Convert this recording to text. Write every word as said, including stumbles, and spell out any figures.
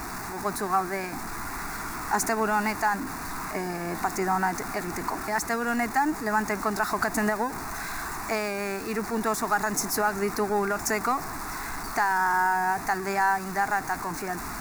gogotsu gaude asteburu honetan e, partida ona egiteko. E, asteburu honetan Levanten kontra jokatzen dugu, e, hiru puntu oso garrantzitsuak ditugu lortzeko, eta taldea indarra eta konfiantza